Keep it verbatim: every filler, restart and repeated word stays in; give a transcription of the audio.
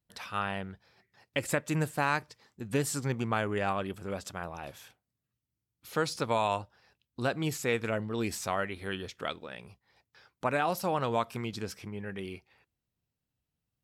time accepting the fact that this is going to be my reality for the rest of my life. First of all, let me say that I'm really sorry to hear you're struggling, but I also want to welcome you to this community.